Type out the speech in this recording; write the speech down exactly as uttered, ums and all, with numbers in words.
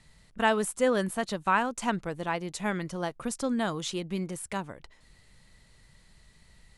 But I was still in such a vile temper that I determined to let Crystal know she had been discovered.